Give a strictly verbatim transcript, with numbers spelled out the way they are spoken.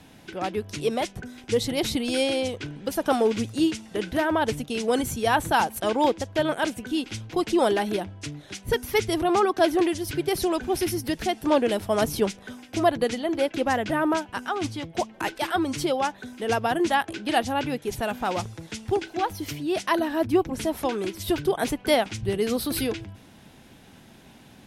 radio ki emet da shirye-shirye bisa kan maudu'i da dama da suke wani siyasa, tsaro, tattalin arziki ko kiwon lahiya. Cette fête est vraiment l'occasion de discuter sur le processus de traitement de l'information. Kuma da dalilan da yake ba da dama a amince ko a ƙi amincewa da labarin da gidajen radio ke sarrafawa. Pourquoi se fier à la radio pour s'informer, surtout en cette ère de réseaux sociaux?